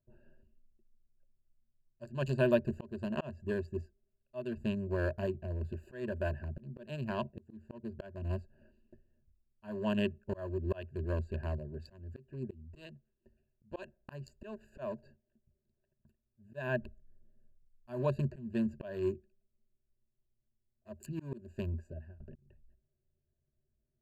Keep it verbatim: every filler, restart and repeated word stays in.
as much as I like to focus on us, there's this other thing where I, I was afraid of that happening. But anyhow, if we focus back on us, I wanted, or I would like the girls to have a resounding victory. They did. But I still felt that I wasn't convinced by a few of the things that happened.